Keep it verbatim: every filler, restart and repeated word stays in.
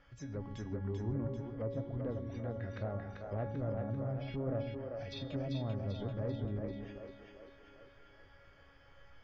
Tidza kuti rwendo runo vachakunda zvisina gakava, vati vanhu vanovashora achiti vanowanza zvebhaibheri